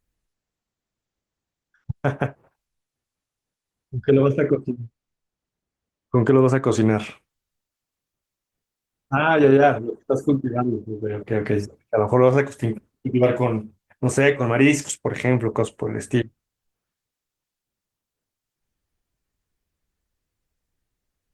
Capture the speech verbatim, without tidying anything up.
¿Con qué lo vas a cocinar? ¿Con qué lo vas a cocinar? Ah, ya, ya, lo que estás cultivando. Ok, ok, ok. A lo mejor lo vas a culti- cultivar con, no sé, con mariscos, por ejemplo, cosas por el estilo.